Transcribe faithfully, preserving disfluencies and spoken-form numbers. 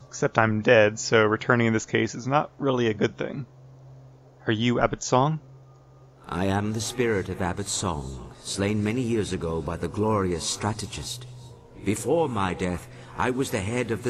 Except I'm dead, so returning in this case is not really a good thing. Are you Abbot Song? I am the spirit of Abbot Song, slain many years ago by the glorious strategist. Before my death, I was the head of the